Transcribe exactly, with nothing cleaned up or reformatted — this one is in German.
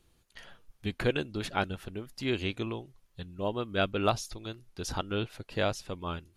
Wir können durch eine vernünftige Regelung enorme Mehrbelastungen des Handelsverkehrs vermeiden.